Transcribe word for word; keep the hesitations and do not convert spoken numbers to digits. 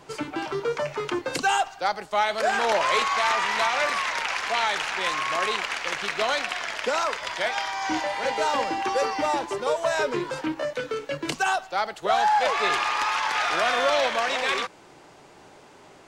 Stop! Stop at five hundred more. eight thousand dollars. Five spins, Marty. Gonna keep going? Go! Okay. We're going. Big bucks, no whammies. Stop! Stop at twelve fifty. You're on a roll, Marty. ninety